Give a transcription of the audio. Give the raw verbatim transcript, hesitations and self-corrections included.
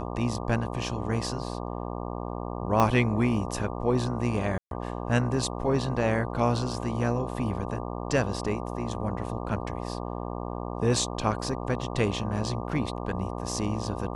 these beneficial races? Rotting weeds have poisoned the air, and this poisoned air causes the yellow fever that devastates these wonderful countries. This toxic vegetation has increased beneath the seas of the